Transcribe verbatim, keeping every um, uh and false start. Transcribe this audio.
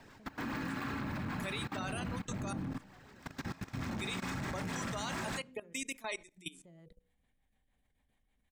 ਖਰੀਦਦਾਰਾਂ ਨੂੰ ਦੁਕਾਨ ਬਦਬੂਦਾਰ ਅਤੇ ਗੰਦੀ ਦਿਖਾਈ ਦਿੱਤੀ।